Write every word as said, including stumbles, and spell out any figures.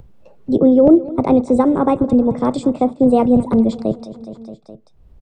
Die Union hat eine Zusammenarbeit mit den demokratischen Kräften Serbiens angestrebt.